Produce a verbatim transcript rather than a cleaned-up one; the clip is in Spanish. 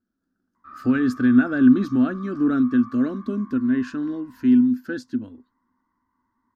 Fue estrenada el mismo año durante el Toronto International Film Festival.